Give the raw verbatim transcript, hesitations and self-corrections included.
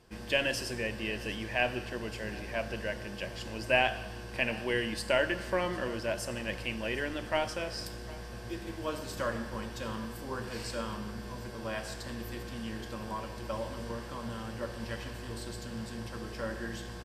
Genesis of the idea is that you have the turbochargers, you have the direct injection. Was that kind of where you started from, or was that something that came later in the process? It, it was the starting point. Um, Ford has, um, over the last ten to fifteen years, done a lot of development work on uh, direct injection fuel systems and turbochargers.